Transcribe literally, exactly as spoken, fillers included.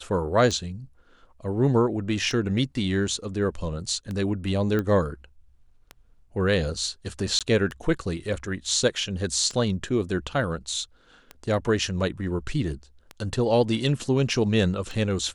for a rising, a rumor would be sure to meet the ears of their opponents, and they would be on their guard. Whereas, if they scattered quickly after each section had slain two of their tyrants, the operation might be repeated until all the influential men of Hanno's